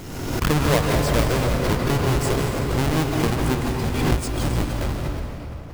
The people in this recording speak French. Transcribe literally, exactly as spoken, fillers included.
prévoir qu'elle soit adaptée aux besoins uniques de l'exécutif exécutif.